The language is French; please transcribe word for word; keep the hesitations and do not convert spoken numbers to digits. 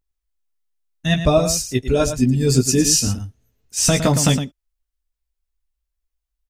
Impasse et place des Myosotis, cinquante-cinq